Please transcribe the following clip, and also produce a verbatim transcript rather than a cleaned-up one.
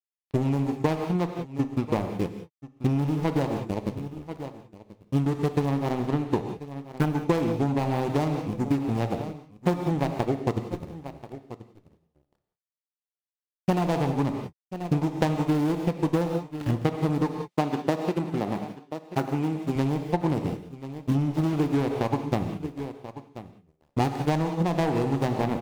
동네북과 상업동네 불과한데 인물이 허비하고 있다거든. 인도태평양 사람들은 또 한국과 일본 방어에 대한 미국의 공약을 설품 같다고 거듭했다. 캐나다 정부는 중국 당국에 의해 체포돼 간첩 혐의로 국방됐다 최근 풀려난 자국민 두 명의 처분에 대해 인준을 외교했다고 주장했다. 마키가노 캐나다 외무장관은